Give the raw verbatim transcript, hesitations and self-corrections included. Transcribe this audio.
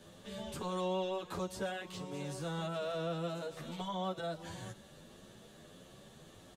تو رو کتک میزد مادر.